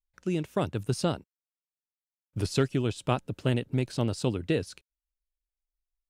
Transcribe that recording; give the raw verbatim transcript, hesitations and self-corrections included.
directly in front of the Sun. The circular spot the planet makes on the solar disk